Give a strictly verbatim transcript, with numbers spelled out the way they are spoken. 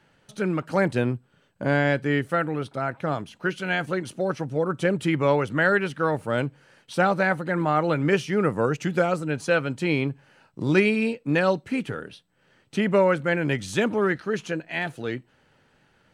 Justin McClinton at the Federalist dot com. Christian athlete and sports reporter Tim Tebow has married his girlfriend, South African model and Miss Universe two thousand seventeen, Lee Nell Peters. Tebow has been an exemplary Christian athlete